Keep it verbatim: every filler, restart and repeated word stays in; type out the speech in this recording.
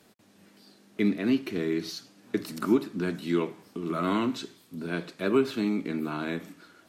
In any case, it's good that you learned that everything in life